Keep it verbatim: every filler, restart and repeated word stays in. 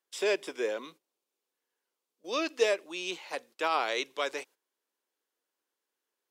said to them, "Would that we had died by the